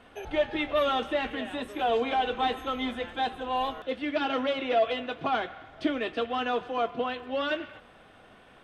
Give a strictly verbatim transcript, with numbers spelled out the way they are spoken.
Good people of San Francisco, we are the Bicycle Music Festival. If you got a radio in the park, tune it to one oh four point one.